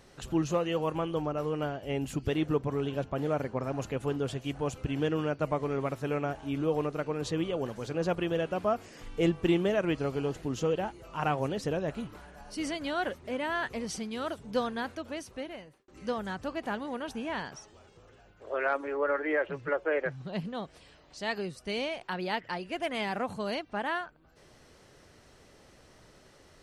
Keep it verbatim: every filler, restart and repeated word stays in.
Expulsó a Diego Armando Maradona en su periplo por la Liga Española. Recordamos que fue en dos equipos, primero en una etapa con el Barcelona y luego en otra con el Sevilla. Bueno, pues en esa primera etapa el primer árbitro que lo expulsó era aragonés, era de aquí. Sí, señor, era el señor Donato Pérez Pérez. Donato, ¿qué tal? Muy buenos días. Hola, muy buenos días, un placer. Bueno, o sea que usted había, hay que tener arrojo, ¿eh? Para